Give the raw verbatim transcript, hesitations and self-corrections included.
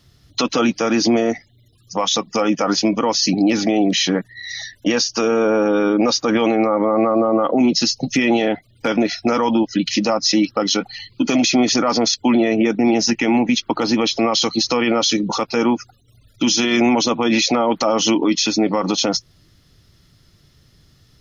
totalitaryzmy, zwłaszcza totalitaryzm w Rosji, nie zmienił się. Jest e, nastawiony na, na, na, na unicestwienie pewnych narodów, likwidację ich, także tutaj musimy się razem wspólnie jednym językiem mówić, pokazywać tę naszą historię, naszych bohaterów, którzy, można powiedzieć, na ołtarzu ojczyzny bardzo często